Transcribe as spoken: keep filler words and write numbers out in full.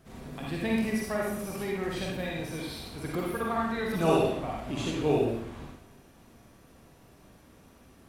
And do you think his presence as leader of Sinn Féin, is it, is it good for the party or is it no, he should go.